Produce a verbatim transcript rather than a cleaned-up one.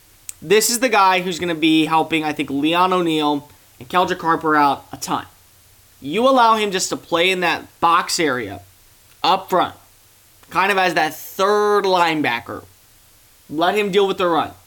This is the guy who's going to be helping, I think, Leon O'Neal and Keldrick Harper out a ton. You allow him just to play in that box area up front, kind of as that third linebacker. Let him deal with the run.